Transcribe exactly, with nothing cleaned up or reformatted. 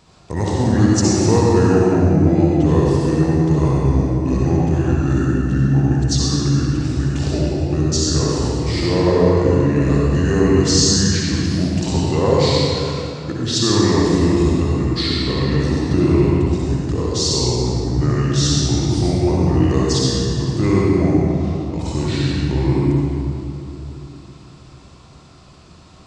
הלכנו לצרפת היום לראות ההפגנות המאורגנות על ידי עובדים המקצועיים בתוכנית חוק פנסיה חדשה להגיע לשיא השתתפות חדש בניסיון להפריך את הממשלה לוותר על תוכנית השר הממונה על יישום הרפורמה נאלץ להתפטר אתמול אחרי שהתברר